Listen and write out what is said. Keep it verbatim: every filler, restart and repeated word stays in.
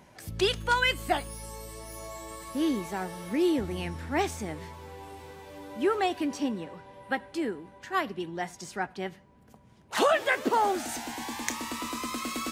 Speak for itself. These are really impressive. You may continue, but do try to be less disruptive. Hold that pose!